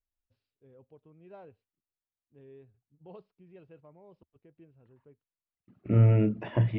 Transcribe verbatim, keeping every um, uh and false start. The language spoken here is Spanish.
eh, oportunidades. Eh, ¿vos quisieras ser famoso? ¿Qué piensas al respecto? Mm,